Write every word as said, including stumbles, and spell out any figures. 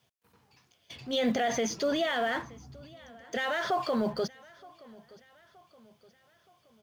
Mientras estudiaba, trabajó como cocinera.